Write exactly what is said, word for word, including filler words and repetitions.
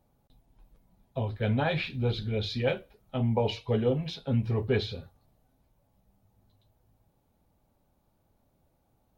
El que naix desgraciat, amb els collons entropessa.